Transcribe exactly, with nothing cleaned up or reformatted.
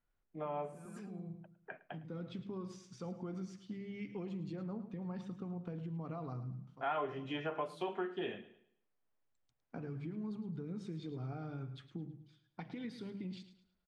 Nossa. Então, então, tipo, são coisas que hoje em dia eu não tenho mais tanta vontade de morar lá. Ah, hoje em dia já passou por quê? Cara, eu vi umas mudanças de lá, tipo, aquele sonho que a gente